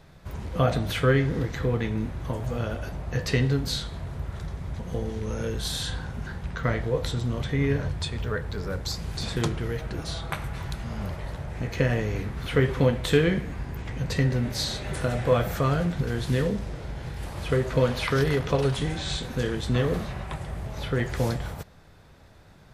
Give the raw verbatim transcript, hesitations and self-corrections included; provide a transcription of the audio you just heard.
Item three, recording of uh, attendance. All those. Craig Watts is not here. Two directors absent. Two directors. Okay, three point two, attendance uh, by phone, there is nil. three point three, apologies, there is nil. three point